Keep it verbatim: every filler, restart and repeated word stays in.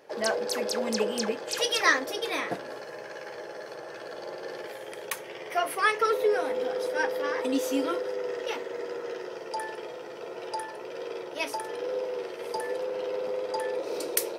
No, it's like going digging, bitch. Take it out, take it out. Come flying close to the million plus. Fly, fly. Can you see them? Yeah. Yes.